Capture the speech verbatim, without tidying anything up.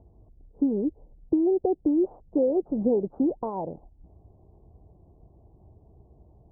ही तीन ते तीस के झेडची आर.